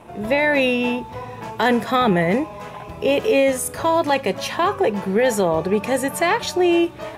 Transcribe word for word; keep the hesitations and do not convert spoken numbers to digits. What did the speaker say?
very uncommon. It is called like a chocolate grizzled because it's actually